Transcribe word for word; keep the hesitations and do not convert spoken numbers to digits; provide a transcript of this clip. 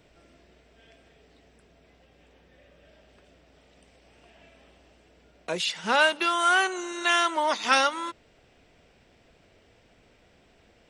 أشهد أن محمد